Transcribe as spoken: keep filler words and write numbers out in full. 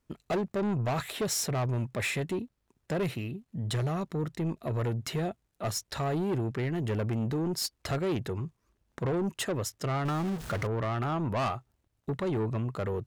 अल्पं बाह्यस्रावं पश्यति तर्हि जलापूर्तिम् अवरुद्ध्य अस्थायीरूपेण जलबिन्दून् स्थगयितुं प्रोञ्छवस्त्राणां कटोराणां वा उपयोगं करोतु।